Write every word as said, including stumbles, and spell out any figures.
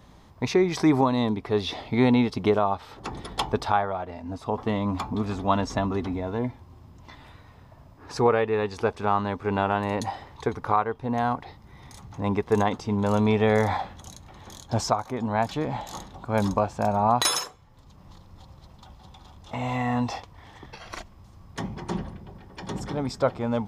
Make sure you just leave one in because you're gonna need it to get off the tie rod end. This whole thing moves as one assembly together. So what I did, I just left it on there, put a nut on it, took the cotter pin out, and then get the nineteen millimeter socket and ratchet. Go ahead and bust that off. And it's gonna be stuck in there